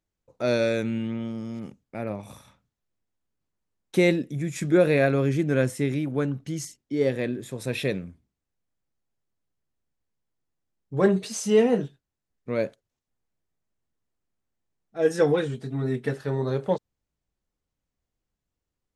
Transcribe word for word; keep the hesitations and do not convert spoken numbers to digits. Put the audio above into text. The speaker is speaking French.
Euh, alors, quel YouTuber est à l'origine de la série One Piece I R L sur sa chaîne? One Piece I R L? Ouais. Vas-y, en vrai, je vais te demander les quatre éléments de réponse.